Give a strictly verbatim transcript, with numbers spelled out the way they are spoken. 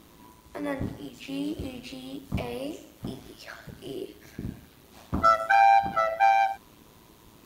and then E G, E G, A, E, E.